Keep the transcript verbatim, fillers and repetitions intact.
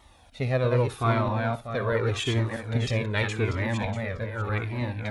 She had a little file out that right with shooting contained nitrate of ammo in her right hand.